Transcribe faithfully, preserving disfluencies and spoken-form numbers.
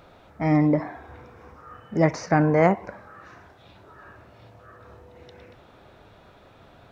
and let's run the app.